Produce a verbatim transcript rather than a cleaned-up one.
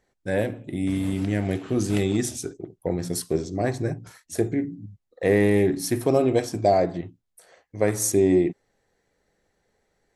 né? E minha mãe cozinha isso, come essas coisas mais, né? Sempre, é, se for na universidade, vai ser